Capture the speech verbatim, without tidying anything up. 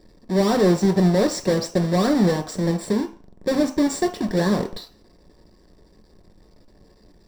Water is even more scarce than wine, Your Excellency. There has been such a drought.